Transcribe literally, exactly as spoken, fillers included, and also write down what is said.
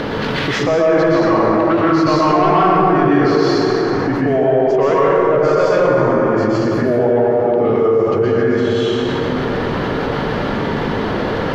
Stay this time. Some nine hundred years before, sorry, that's seven hundred years before the birth of Jesus.